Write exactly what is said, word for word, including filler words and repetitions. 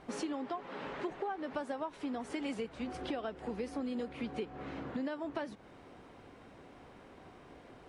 Si longtemps, pourquoi ne pas avoir financé les études qui auraient prouvé son innocuité? Nous n'avons pas eu